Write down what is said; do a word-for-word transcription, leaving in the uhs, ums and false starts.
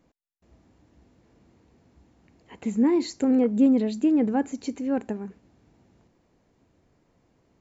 а ты знаешь что у меня день рождения двадцать четвертого